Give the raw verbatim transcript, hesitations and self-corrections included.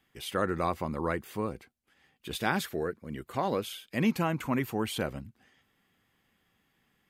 You started off on the right foot. Just ask for it when you call us anytime twenty-four seven.